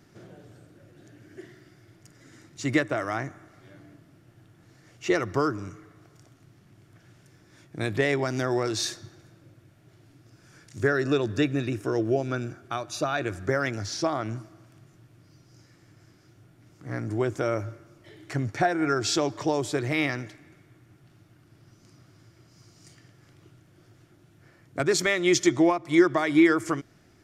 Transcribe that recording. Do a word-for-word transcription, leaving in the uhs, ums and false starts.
Did you get that right? She had a burden. In a day when there was very little dignity for a woman outside of bearing a son, and with a competitor so close at hand. Now, this man used to go up year by year from